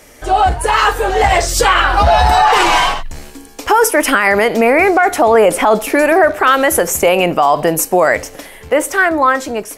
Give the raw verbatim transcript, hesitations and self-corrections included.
Post-retirement, Marion Bartoli has held true to her promise of staying involved in sport. This time launching